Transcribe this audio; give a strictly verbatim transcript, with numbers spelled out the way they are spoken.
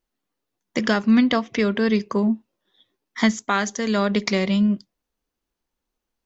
The government of Puerto Rico has passed a law declaring